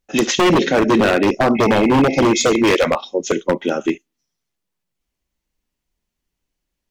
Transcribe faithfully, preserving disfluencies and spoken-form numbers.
li tnejn il-kardinali għandhom għajnuna tal-Insejmiera magħhom fil-konklavi.